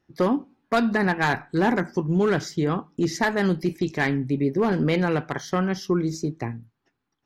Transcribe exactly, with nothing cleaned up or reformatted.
pot denegar la reformulació i s'ha de notificar individualment a la persona sol·licitant.